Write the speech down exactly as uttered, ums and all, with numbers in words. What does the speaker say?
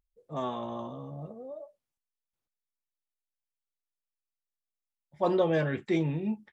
uh, fundamental thing